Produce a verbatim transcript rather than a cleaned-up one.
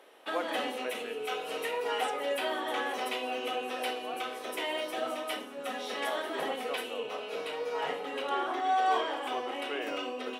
What is his message? For the prayer, but